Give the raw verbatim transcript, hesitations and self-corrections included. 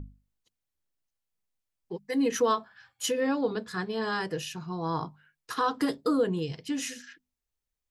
我跟你说，其实我们谈恋爱的时候啊，他更恶劣，就是